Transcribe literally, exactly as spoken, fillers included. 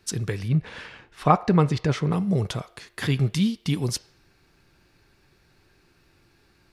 in Berlin, fragte man sich da schon am Montag, kriegen die, die uns